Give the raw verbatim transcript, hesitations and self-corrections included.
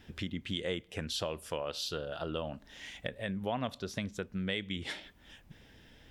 P D P eight can solve for us uh, alone. And, and one of the things that maybe